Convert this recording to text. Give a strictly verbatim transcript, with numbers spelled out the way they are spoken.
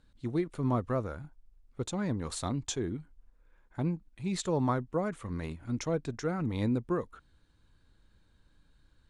You weep for my brother, but I am your son too, and he stole my bride from me and tried to drown me in the brook."